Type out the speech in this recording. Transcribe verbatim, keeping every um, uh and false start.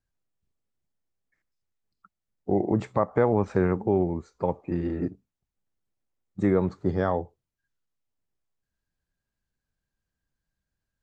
O, o de papel você jogou o stop, digamos que real?